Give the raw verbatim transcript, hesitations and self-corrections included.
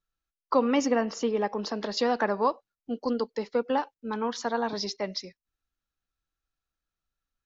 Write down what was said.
Com més gran sigui la concentració de carbó, un conductor feble, menor serà la resistència.